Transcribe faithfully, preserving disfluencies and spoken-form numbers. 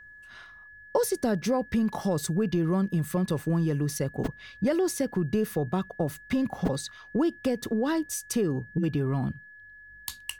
Osita draw pink horse wey dey run in front of one yellow circle. Yellow circle dey for back of pink horse wey get white tail wey dey run.